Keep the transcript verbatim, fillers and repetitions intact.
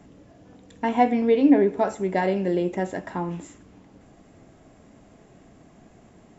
I have been reading the reports regarding the latest accounts